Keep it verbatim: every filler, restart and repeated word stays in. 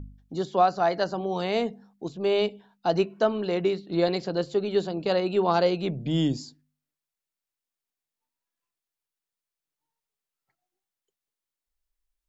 जो स्वयं सहायता समूह है उसमें अधिकतम लेडीज यानी सदस्यों की जो संख्या रहेगी वहां रहेगी बीस।